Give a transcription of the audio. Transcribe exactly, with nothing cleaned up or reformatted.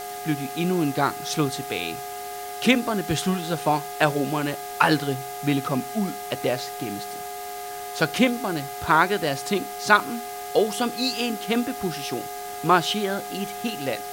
blev de endnu en gang slået tilbage. Kæmperne besluttede sig for, at romerne aldrig ville komme ud af deres gemmested. Så kæmperne pakkede deres ting sammen, og som i en kæmpe position marcherede i et helt land